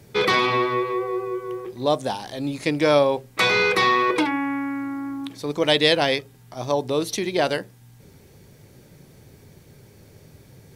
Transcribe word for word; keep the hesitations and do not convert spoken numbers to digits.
Love that. And you can go, so look what I did. I, I held those two together.